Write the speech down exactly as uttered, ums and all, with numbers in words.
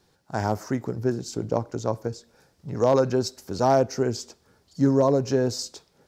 I have frequent visits to a doctor's office, neurologist, physiatrist, urologist,